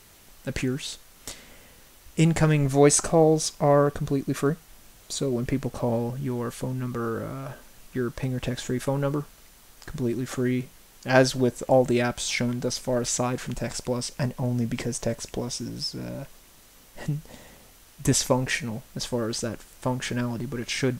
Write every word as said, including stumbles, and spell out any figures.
appears. Incoming voice calls are completely free. So when people call your phone number, uh, your ping or text free phone number, completely free. As with all the apps shown thus far aside from Text Plus, and only because Text Plus is uh, dysfunctional as far as that functionality, but it should